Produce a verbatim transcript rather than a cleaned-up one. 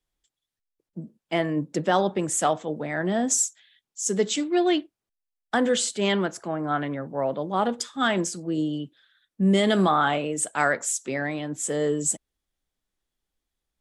and developing self-awareness so that you really understand what's going on in your world. A lot of times we minimize our experiences